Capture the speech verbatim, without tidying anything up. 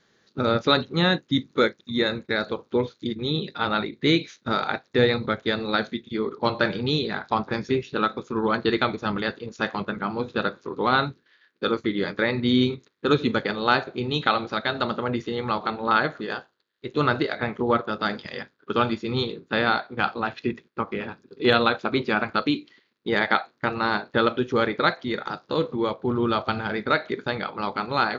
Eee, selanjutnya di bagian creator tools ini analytics, eee, ada yang bagian live video konten ini ya konten sih secara keseluruhan, jadi kamu bisa melihat insight konten kamu secara keseluruhan, terus video yang trending, terus di bagian live ini kalau misalkan teman-teman di sini melakukan live ya, itu nanti akan keluar datanya ya. Kebetulan di sini saya nggak live di TikTok ya, ya live tapi jarang, tapi ya Kak, karena dalam tujuh hari terakhir atau dua puluh delapan hari terakhir saya nggak melakukan live,